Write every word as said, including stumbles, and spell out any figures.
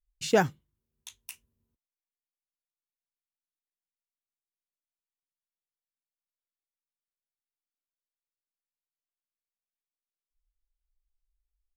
Sha.